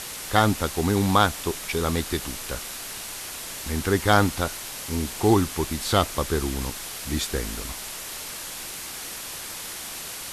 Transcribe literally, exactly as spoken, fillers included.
canta come un matto, ce la mette tutta. Mentre canta, un colpo di zappa per uno li stendono.